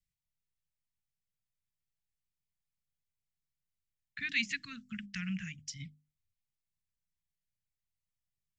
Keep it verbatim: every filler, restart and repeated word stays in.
그래도 있을 그 그룹 나름 다 있지.